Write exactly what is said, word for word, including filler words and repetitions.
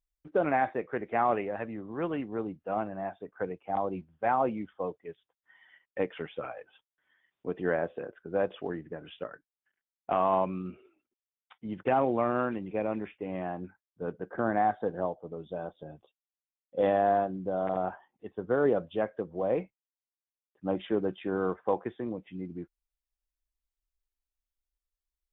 you've done an asset criticality. Have you really, really done an asset criticality value-focused exercise with your assets? Because that's where you've got to start. Um, you've got to learn and you got to understand the, the current asset health of those assets. And uh, it's a very objective way to make sure that you're focusing what you need to be